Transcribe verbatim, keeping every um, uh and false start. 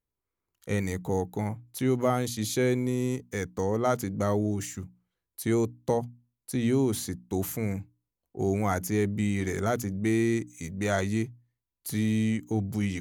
Ẹnì kọ̀ọ̀kan tí ó bá ń ṣiṣẹ́ ní ẹ̀tọ́ láti gba owó oṣù tí ó tọ́ tí yóò sì tó fún òun àti ẹbí rẹ̀ láti gbé ìgbé ayé tí ó buyì